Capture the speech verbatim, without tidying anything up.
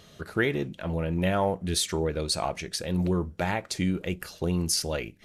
created. I'm going to now destroy those objects, and we're back to a clean slate.